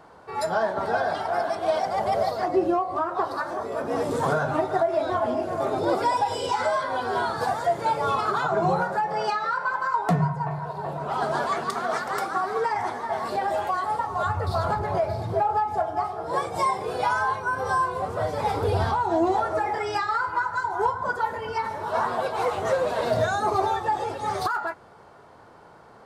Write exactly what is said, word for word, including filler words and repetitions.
Đây, nó đây. Cái gì vô quá tập ăn. Mấy cái đấy nó bị. Cái gì á? Ủa cái gì á? Ba ba ủa. Không lẽ. Giờ nó quá nó quá nó quá nó để nó ra chừng đó. Cái gì á? Ủa cái gì á? Ba ba ủa cái gì á?